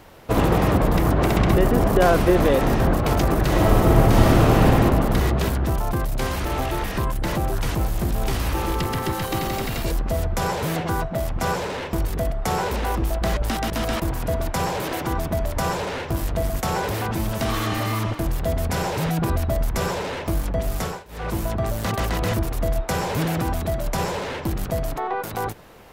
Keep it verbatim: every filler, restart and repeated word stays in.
This is the Vivid.